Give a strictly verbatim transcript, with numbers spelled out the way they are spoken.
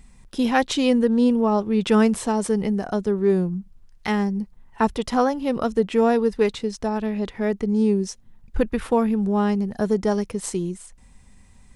Kihachi in the meanwhile rejoined Sazan in the other room, and, after telling him of the joy with which his daughter had heard the news, put before him wine and other delicacies.